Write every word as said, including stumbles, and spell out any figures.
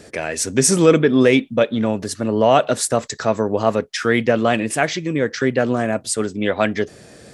Guys, so this is a little bit late, but you know, there's been a lot of stuff to cover. We'll have a trade deadline, and it's actually going to be our trade deadline episode is going to be our hundredth